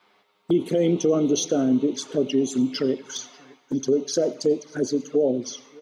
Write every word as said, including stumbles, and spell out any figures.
He came to understand its dodges and tricks, and to accept it as it was.